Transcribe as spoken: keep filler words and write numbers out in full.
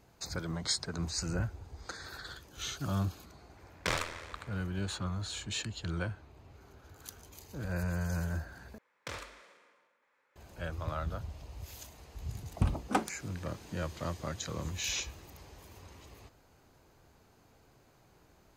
göstermek istedim size. Şu an görebiliyorsanız şu şekilde ee, elmalarda şurada yaprağı parçalamış.